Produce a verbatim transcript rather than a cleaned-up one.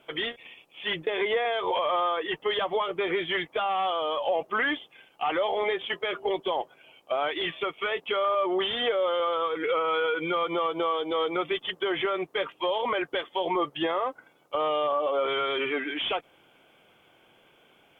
Si derrière, euh, il peut y avoir des résultats euh, en plus, alors on est super content. Euh, il se fait que, oui, euh, euh, nos, nos, nos, nos équipes de jeunes performent, elles performent bien. Euh, chaque